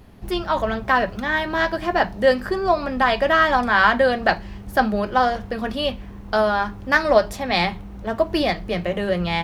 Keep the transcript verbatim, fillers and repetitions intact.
จริงออกกำลังกายแบบง่ายมากก็แค่แบบเดินขึ้นลงบันไดก็ได้แล้วนะเดินแบบสมมุติเราเป็นคนที่เออนั่งรถใช่ไหมแล้วก็เปลี่ยนเปลี่ยนไปเดินไง